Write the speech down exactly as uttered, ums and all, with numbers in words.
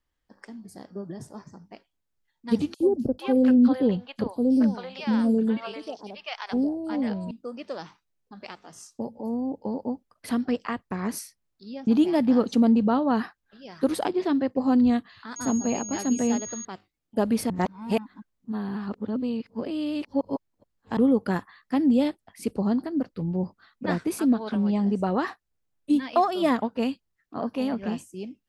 kan bisa dua belas lah sampai. Nah, jadi dia berkeliling gitu, berkeliling, berkeliling. Jadi kayak ada oh. ada pintu gitulah sampai atas. Oh oh oh oh sampai atas. Iya. Jadi nggak di cuma di bawah. Iya. Terus aja sampai pohonnya, ah, ah, sampai, sampai apa sampai bisa ada tempat. Nggak bisa. Ah. Ya. Nah, udah be, oh eh, oh, oh. Dulu Kak, kan dia si pohon kan bertumbuh. Berarti nah, si makam yang di bawah. Nah, oh itu. Iya, oke. Okay. Oh, oke, oke. Okay.